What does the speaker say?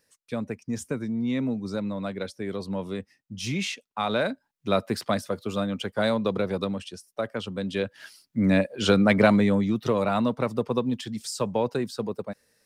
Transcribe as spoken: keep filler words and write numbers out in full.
w piątek niestety nie mógł ze mną nagrać tej rozmowy dziś, ale dla tych z Państwa, którzy na nią czekają, dobra wiadomość jest taka, że będzie, że nagramy ją jutro rano prawdopodobnie, czyli w sobotę i w sobotę Państwo